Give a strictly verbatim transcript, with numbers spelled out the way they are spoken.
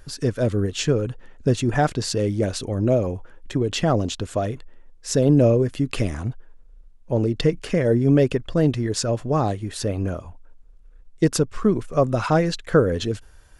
if ever it should, that you have to say yes or no to a challenge to fight, say no if you can. Only take care you make it plain to yourself why you say no. It's a proof of the highest courage if